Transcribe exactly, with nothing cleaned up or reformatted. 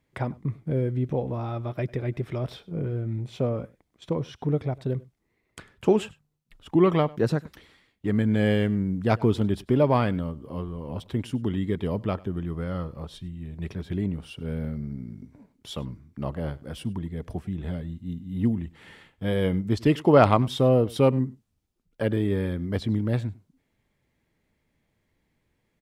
kampen. Øh, Viborg var, var rigtig, rigtig flot. Øh, så stor skulderklap til dem. Troels? Skulderklap? Ja, tak. Jamen, øh, jeg har gået sådan lidt spillervejen, og, og, og også tænkt Superliga. Det oplagte vil jo være at sige Niklas Helenius, øh, som nok er, er Superliga-profil her i, i, i juli. Øh, hvis det ikke skulle være ham, så, så er det øh, Mads Emil Madsen.